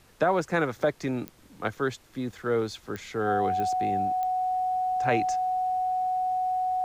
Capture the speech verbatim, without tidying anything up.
that was kind of affecting my first few throws for sure, was just being tight.